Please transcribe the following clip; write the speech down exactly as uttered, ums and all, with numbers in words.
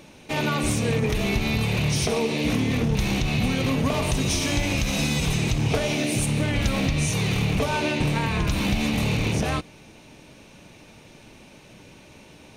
And I say, show you with a rusted chain, bass spins, right in high.